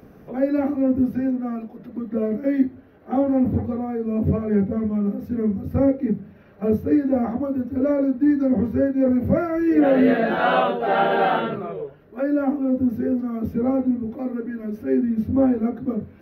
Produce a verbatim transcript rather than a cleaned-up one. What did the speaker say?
وإلى حضرة سيدنا القطب الدارين عون الفقراء الأطفال اليتامى الأسر المساكين السيد أحمد جلال الدين الحسيني الرفاعي رضي الله تعالى عنه. وإلى حضرة سيدنا سراج المقربين السيد إسماعيل أكبر